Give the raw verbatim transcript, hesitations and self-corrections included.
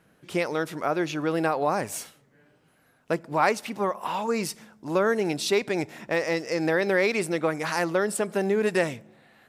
you can't learn from others, you're really not wise. Like, wise people are always learning and shaping, and, and, and they're in their eighties, and they're going, I learned something new today.